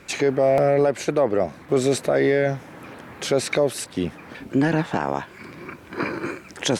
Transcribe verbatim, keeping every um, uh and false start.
Chyba lepsze dobro. Pozostaje Trzaskowski. Na Rafała. Trzaskowski.